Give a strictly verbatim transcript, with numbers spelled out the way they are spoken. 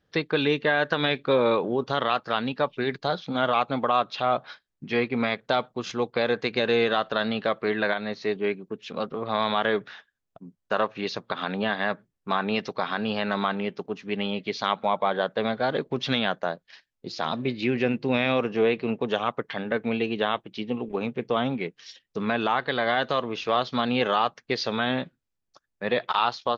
तो एक लेके आया था मैं, एक वो था, रात रानी का पेड़ था, सुना है रात में बड़ा अच्छा जो है कि महकता। आप कुछ लोग कह रहे थे कि अरे रात रानी का पेड़ लगाने से जो है कि कुछ, मतलब हम हमारे तरफ ये सब कहानियां हैं, मानिए तो कहानी है, ना मानिए तो कुछ भी नहीं है, कि सांप वाप आ जाते हैं। मैं कह रहे कुछ नहीं आता है, ये सांप भी जीव जंतु हैं, और जो है कि उनको जहाँ पे ठंडक मिलेगी, जहाँ पे चीजें, लोग वहीं पे तो आएंगे। तो मैं ला के लगाया था, और विश्वास मानिए रात के समय मेरे आसपास